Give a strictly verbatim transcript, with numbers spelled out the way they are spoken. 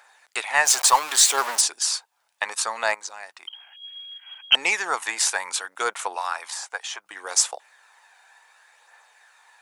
It has its own disturbances and its own anxiety. And neither of these things are good for lives that should be restful.